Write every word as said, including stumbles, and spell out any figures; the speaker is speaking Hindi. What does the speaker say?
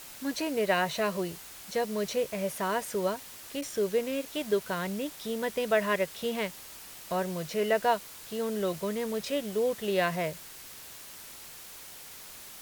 मुझे निराशा हुई जब मुझे एहसास हुआ कि सूवेनिर की दुकान ने कीमतें बढ़ा रखी हैं और मुझे लगा कि उन लोगों ने मुझे लूट लिया है।